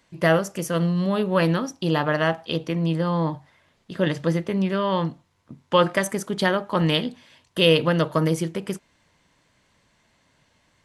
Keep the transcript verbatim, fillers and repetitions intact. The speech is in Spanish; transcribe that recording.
invitados que son muy buenos y la verdad he tenido, híjoles, pues he tenido podcast que he escuchado con él, que bueno, con decirte que